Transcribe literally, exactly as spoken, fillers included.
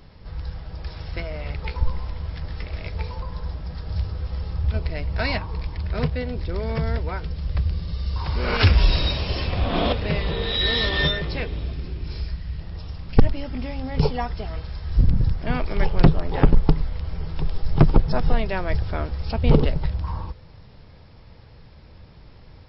Back. Back. Okay. Oh yeah. Open door one. Open door two. Cannot be opened during emergency lockdown. Oh, my microphone's falling down. Stop falling down, microphone. Stop being a dick.